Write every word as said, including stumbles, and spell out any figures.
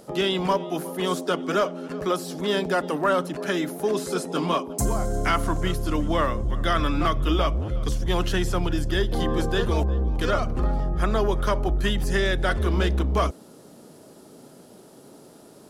Game up if we don't step it up. Plus we ain't got the royalty paid full system up. Afrobeats to the world, we're gonna knuckle up. Cause we gon' chase some of these gatekeepers, they gon' f*** it up. I know a couple peeps here that could make a buck.